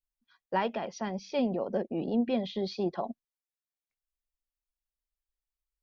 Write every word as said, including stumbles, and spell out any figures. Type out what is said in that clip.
来改善现有的语音辨识系统。